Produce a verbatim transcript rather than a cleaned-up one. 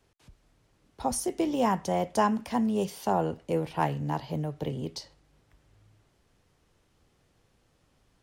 Posibiliadau damcaniaethol yw'r rhain ar hyn o bryd.